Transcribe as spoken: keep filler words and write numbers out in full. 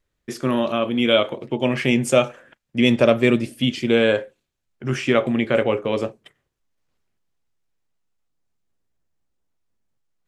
riescono a venire a co- tua conoscenza, diventa davvero difficile riuscire a comunicare qualcosa.